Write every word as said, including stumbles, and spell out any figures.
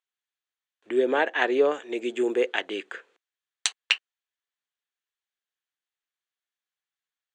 Dwe mar ariyo nigi jumbe adek.